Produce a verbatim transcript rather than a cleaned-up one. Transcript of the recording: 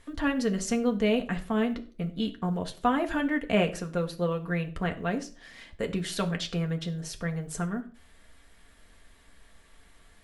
Sometimes in a single day, I find and eat almost five hundred eggs of those little green plant lice that do so much damage in the spring and summer.